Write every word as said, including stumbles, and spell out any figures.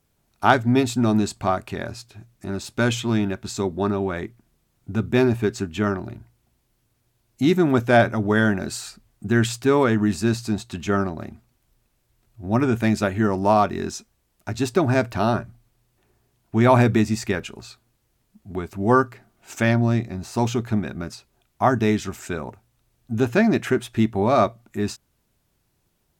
I've mentioned on this podcast, and especially in episode one oh eight, the benefits of journaling. Even with that awareness, there's still a resistance to journaling. One of the things I hear a lot is, I just don't have time. We all have busy schedules. With work, family, and social commitments, our days are filled. The thing that trips people up is